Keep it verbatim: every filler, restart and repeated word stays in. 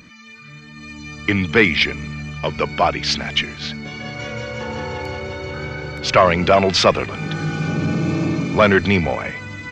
Invasion of the Body Snatchers. Starring Donald Sutherland, Leonard Nimoy,